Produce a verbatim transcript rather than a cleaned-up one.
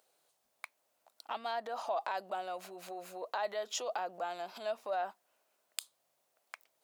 Ame aɖe xɔ agbalẽ vovovo aɖe tso agbalẽxleƒea.